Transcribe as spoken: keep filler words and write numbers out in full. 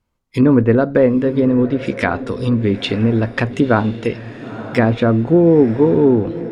Il nome della band viene modificato invece nell'accattivante "Gaja Go Go".